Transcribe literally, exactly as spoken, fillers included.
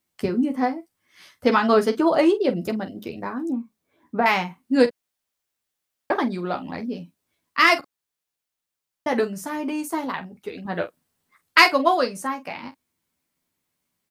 kiểu như thế. Thì mọi người sẽ chú ý giùm cho mình chuyện đó nha. Và người rất là nhiều lần là cái gì? Ai là đừng sai đi sai lại một chuyện là được. Ai cũng có quyền sai cả.